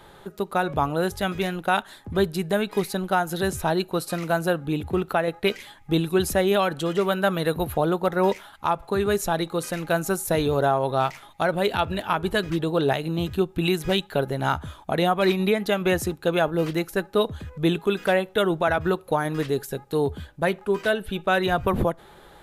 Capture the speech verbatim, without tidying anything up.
तो कल बांग्लादेश चैंपियन का भाई जितना भी क्वेश्चन का आंसर है सारी क्वेश्चन का आंसर बिल्कुल करेक्ट है, बिल्कुल सही है। और जो जो बंदा मेरे को फॉलो कर रहे हो आपको ही भाई सारी क्वेश्चन का आंसर सही हो रहा होगा। और भाई आपने अभी तक वीडियो को लाइक नहीं किया प्लीज़ भाई कर देना। और यहाँ पर इंडियन चैंपियनशिप का भी आप लोग देख सकते हो बिल्कुल करेक्ट, और ऊपर आप लोग कॉइन भी देख सकते हो। भाई टोटल फीफा यहाँ पर